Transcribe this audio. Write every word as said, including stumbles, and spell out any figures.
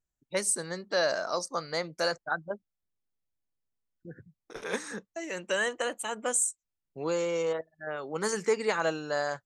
تحس ان انت اصلا نايم ثلاث ساعات بس. ايوه، انت نايم ثلاث ساعات بس و... ونازل تجري على ال...